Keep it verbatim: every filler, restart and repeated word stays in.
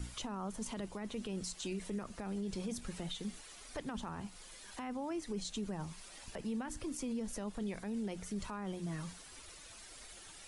Charles has had a grudge against you for not going into his profession, but not I. I have always wished you well, but you must consider yourself on your own legs entirely now.